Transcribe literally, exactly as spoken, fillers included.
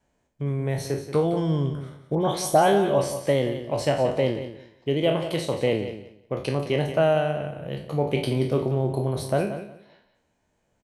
Me aceptó un, un hostal, hostel, o sea, hotel. Yo diría más que es hotel, porque no tiene esta, es como pequeñito como, como un hostal.